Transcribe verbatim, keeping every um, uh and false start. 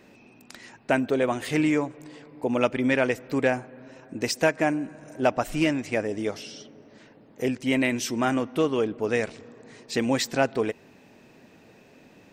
Tanto el Evangelio como la primera lectura destacan la paciencia de Dios. Él tiene en su mano todo el poder, se muestra tolerante.